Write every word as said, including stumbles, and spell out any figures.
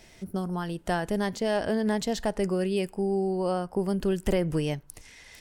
normalitate, în, acea, în aceeași categorie cu uh, cuvântul trebuie.